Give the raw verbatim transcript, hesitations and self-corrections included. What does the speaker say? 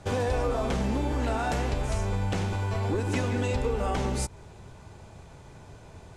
Pale on moonlight with your maple arms.